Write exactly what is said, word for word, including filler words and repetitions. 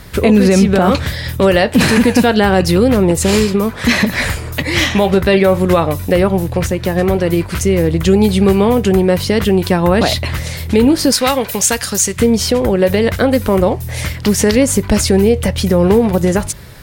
Elle nous aime bain. Pas. Voilà, plutôt que de faire de la radio. Non, mais sérieusement. Bon, on peut pas lui en vouloir. Hein. D'ailleurs, on vous conseille carrément d'aller écouter euh, les Johnny du moment, Johnny Mafia, Johnny Carouache. Ouais. Mais nous, ce soir, on consacre cette émission au label indépendant. Vous savez, ces passionnés tapis dans l'ombre des artistes